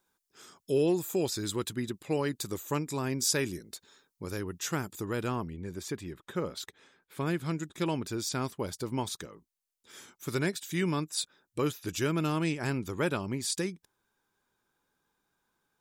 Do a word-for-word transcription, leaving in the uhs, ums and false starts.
All forces were to be deployed to the front-line salient, where they would trap the Red Army near the city of Kursk, five hundred kilometers southwest of Moscow. For the next few months, both the German army and the Red Army staked